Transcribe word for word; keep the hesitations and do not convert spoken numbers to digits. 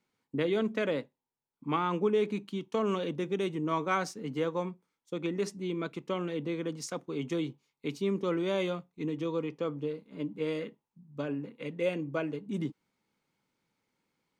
nde yontere ma nguleki ki tolno e degreji nogas e jeegom soki lesɗi makki tolno e degreji sappo e joyi e cimtol weeyo ina jogori tobde en ɗe balɗe e ɗen balɗe ɗiɗi